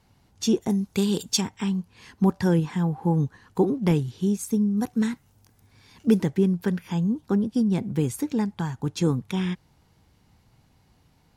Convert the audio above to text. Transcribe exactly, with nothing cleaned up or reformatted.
Tri ân thế hệ cha anh, một thời hào hùng cũng đầy hy sinh mất mát. Biên tập viên Vân Khánh có những ghi nhận về sức lan tỏa của trường ca.